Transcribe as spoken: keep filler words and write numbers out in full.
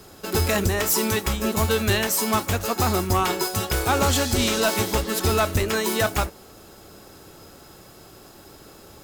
Quelle messe, il me dit une grande messe ou ma prêtre par moi. Alors je dis la vie vaut plus que la peine, il n'y a pas